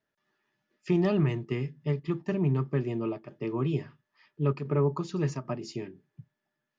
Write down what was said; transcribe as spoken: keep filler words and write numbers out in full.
Finalmente, el club terminó perdiendo la categoría, lo que provocó su desaparición.